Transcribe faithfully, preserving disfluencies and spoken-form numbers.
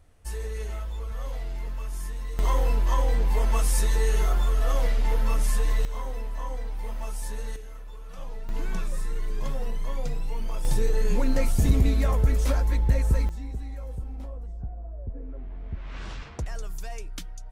When they see me off in traffic, they say Jeezy on some other shit. Elevate.